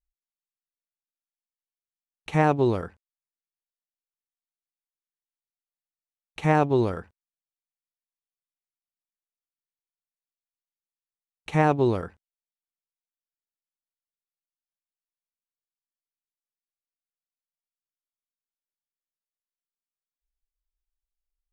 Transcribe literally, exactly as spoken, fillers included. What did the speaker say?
Cabbler. Cabbler. Cabbler.